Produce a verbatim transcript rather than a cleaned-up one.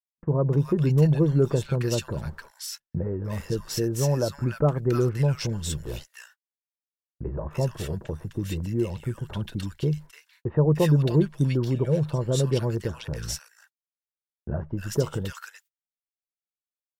pour abriter de nombreuses locations de vacances. Mais en cette saison, la plupart des logements sont vides. Les enfants pourront profiter des lieux en toute tranquillité et faire autant de bruit qu'ils le voudront sans jamais déranger personne. L'instituteur connaît